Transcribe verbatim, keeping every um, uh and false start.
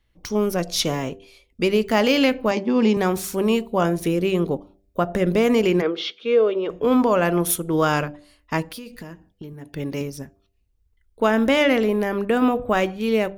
Tunza chai. Birika lile kwa juu lina mfuniko wa mviringo, kwa pembeni lina mshikio wenye umbo la nusu duara. Hakika linapendeza. Kwa mbele lina mdomo kwa ajili ya